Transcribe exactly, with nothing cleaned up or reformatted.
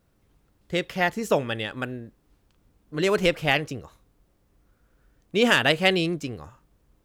เทปแคสที่ส่งมาเนี่ยมันมันเรียกว่าเทปแคสจริงเหรอนี่หาได้แค่นี้จริงเหรอ